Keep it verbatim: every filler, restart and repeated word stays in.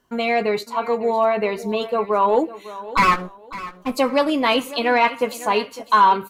there. There's tug of war. There's make a row. Um, it's a really nice interactive site um,